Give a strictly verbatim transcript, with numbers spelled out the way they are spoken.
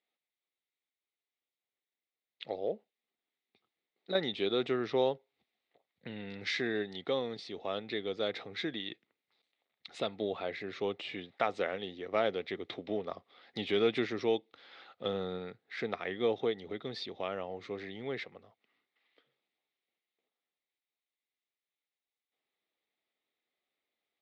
哦，那你觉得就是说，嗯，是你更喜欢这个在城市里散步，还是说去大自然里野外的这个徒步呢？你觉得就是说，嗯，是哪一个会你会更喜欢，然后说是因为什么呢？